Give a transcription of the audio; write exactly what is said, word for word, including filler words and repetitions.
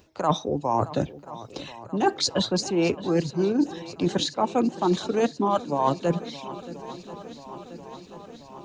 kragopwater. Niks is gesê oor hoe die verskaffing van grootmaatwater